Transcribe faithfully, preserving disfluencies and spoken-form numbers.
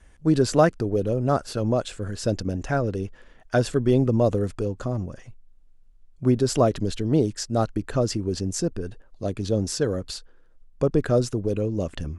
We disliked the widow not so much for her sentimentality as for being the mother of Bill Conway. We disliked Mister Meeks not because he was insipid, like his own syrups, but because the widow loved him.